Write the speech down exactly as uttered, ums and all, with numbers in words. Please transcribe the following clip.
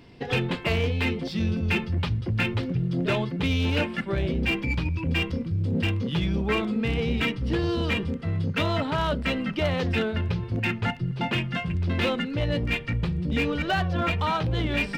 Hey Jude, don't be afraid. You were made to go out and get her. The minute you let her under your